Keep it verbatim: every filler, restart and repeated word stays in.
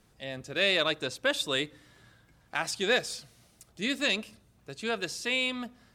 And today I'd like to especially ask you this. Do you think that you have the same